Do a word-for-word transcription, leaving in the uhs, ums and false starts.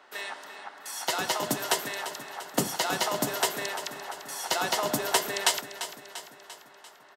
Lights out,